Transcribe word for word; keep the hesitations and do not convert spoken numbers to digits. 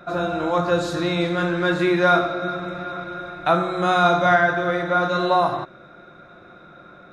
وتسليما مزيدا. أما بعد عباد الله،